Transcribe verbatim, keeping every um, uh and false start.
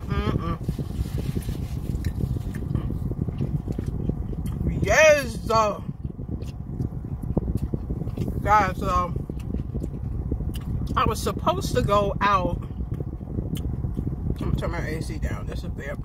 Mm-mm. Yes, uh, guys, um, I was supposed to go out. I'm gonna turn my A C down. This is bad.